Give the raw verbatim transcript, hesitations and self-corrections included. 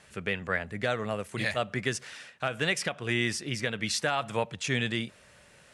for Ben Brown to go to another footy yeah. club because over the next couple of years he's going to be starved of opportunity.